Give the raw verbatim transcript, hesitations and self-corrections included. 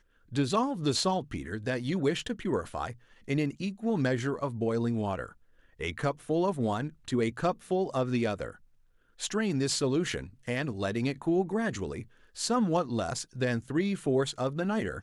Dissolve the saltpeter that you wish to purify in an equal measure of boiling water, a cupful of one to a cupful of the other. Strain this solution and, letting it cool gradually, somewhat less than three-fourths of the niter,